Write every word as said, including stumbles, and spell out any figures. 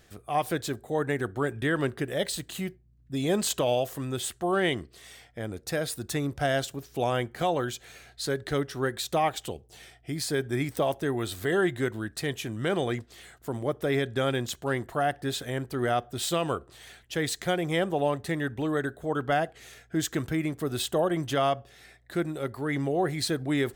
Offensive coordinator Brent Dearman could execute the install from the spring, and a test the team passed with flying colors, said Coach Rick Stockstill. He said that he thought there was very good retention mentally from what they had done in spring practice and throughout the summer. Chase Cunningham, the long-tenured Blue Raider quarterback who's competing for the starting job, couldn't agree more. He said, "We have